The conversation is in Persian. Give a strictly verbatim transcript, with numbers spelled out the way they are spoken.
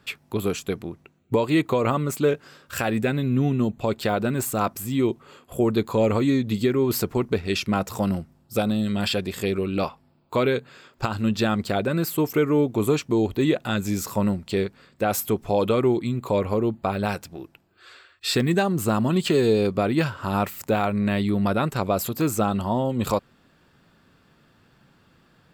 گذاشته بود. باقی کار هم مثل خریدن نون و پاک کردن سبزی و خورده کارهای دیگه رو سپرد به حشمت خانم، زن مشهدی خیرالله. کار پهن و جمع کردن سفره رو گذاشت به عهده عزیز خانم که دست و پادار و این کارها رو بلد بود. شنیدم زمانی که برای حرف در نیومدن توسط زنها میخواد